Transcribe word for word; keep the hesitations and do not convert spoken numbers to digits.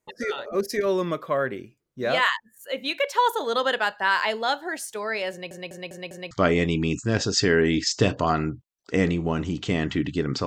Osceola McCarty. Yeah. Yes. If you could tell us a little bit about that. I love her story as an ex- by any means necessary, step on anyone he can to to get himself